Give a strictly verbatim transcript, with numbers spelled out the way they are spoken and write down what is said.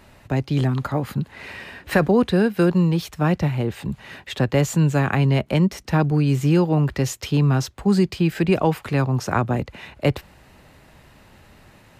bei Dealern kaufen. Verbote würden nicht weiterhelfen. Stattdessen sei eine Enttabuisierung des Themas positiv für die Aufklärungsarbeit, etwa